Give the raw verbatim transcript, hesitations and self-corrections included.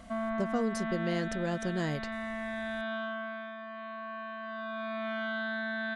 The phones have been manned throughout the night.